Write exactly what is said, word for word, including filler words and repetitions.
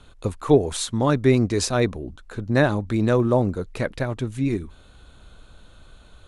Of course, my being disabled could now be no longer kept out of view.